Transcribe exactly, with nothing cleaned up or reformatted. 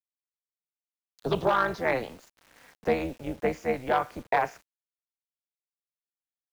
LeBron James. They you, they said y'all keep asking